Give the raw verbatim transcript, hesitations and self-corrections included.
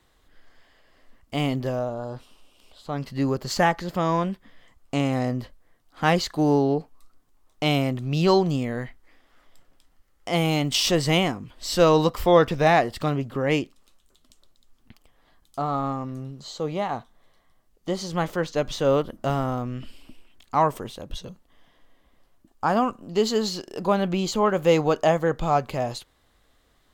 and uh, something to do with the saxophone, and high school, and Mjolnir, and Shazam. So look forward to that. It's going to be great. Um, so yeah, this is my first episode, um, our first episode. I don't, this is going to be sort of a whatever podcast.